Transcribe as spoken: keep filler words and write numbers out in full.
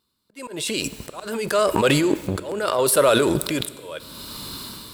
ప్రతి మనిషి ప్రాథమిక మరియు గౌణ అవసరాలు తీర్చుకోవాలి.